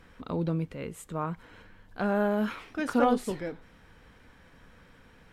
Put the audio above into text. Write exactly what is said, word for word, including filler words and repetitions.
udomiteljstva. Uh, Koje su kroz... usluge?